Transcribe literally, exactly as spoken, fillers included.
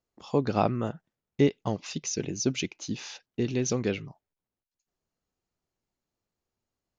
programme et en fixe les objectifs et les engagements.